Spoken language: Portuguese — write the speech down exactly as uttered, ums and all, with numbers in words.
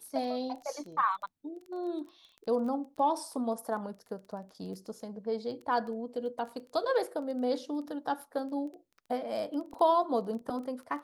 Ele Sente. fala: "Hum, eu não posso mostrar muito que eu tô aqui, eu estou sendo rejeitado, o útero tá fi" toda vez que eu me mexo, o útero tá ficando, eh eh, incômodo, então eu tenho que ficar